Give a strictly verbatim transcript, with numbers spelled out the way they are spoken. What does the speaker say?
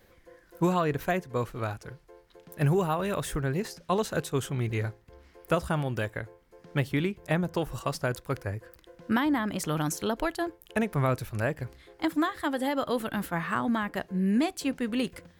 Hoe haal je de feiten boven water? En hoe haal je als journalist alles uit social media? Dat gaan we ontdekken. Met jullie en met toffe gasten uit de praktijk. Mijn naam is Laurence de Laporte. En ik ben Wouter van Dijken. En vandaag gaan we het hebben over een verhaal maken met je publiek.